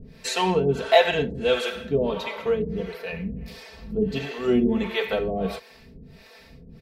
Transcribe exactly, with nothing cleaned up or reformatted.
So it was evident that there was a God who created everything, but didn't really want to give their lives.